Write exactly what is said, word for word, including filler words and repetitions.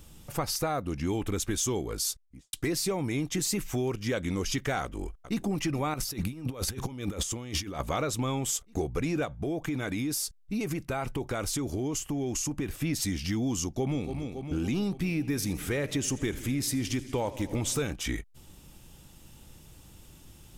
afastado de outras pessoas, especialmente se for diagnosticado, e continuar seguindo as recomendações de lavar as mãos, cobrir a boca e nariz e evitar tocar seu rosto ou superfícies de uso comum. Limpe e desinfete superfícies de toque constante.